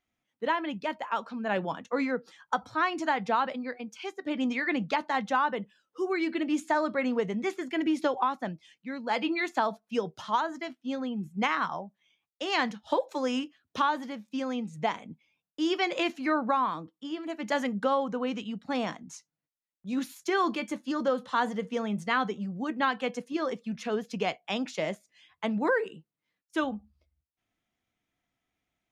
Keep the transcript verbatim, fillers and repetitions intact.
that I'm going to get the outcome that I want, or you're applying to that job and you're anticipating that you're going to get that job and who are you going to be celebrating with? And this is going to be so awesome. You're letting yourself feel positive feelings now and hopefully positive feelings then. Even if you're wrong, even if it doesn't go the way that you planned, you still get to feel those positive feelings now that you would not get to feel if you chose to get anxious and worry. So